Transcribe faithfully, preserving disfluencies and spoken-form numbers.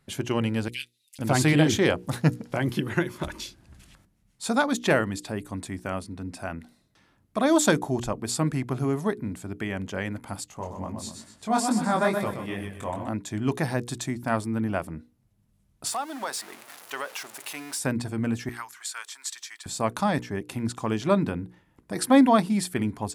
Thanks for joining us again. And Thank I'll see you, you next year. Thank you very much. So that was Jeremy's take on two thousand ten. But I also caught up with some people who have written for the B M J in the past twelve months to ask them how they felt the year had gone and to look ahead to two thousand eleven. Simon Wesley, Director of the King's Centre for Military Health Research Institute of Psychiatry at King's College London, explained why he's feeling positive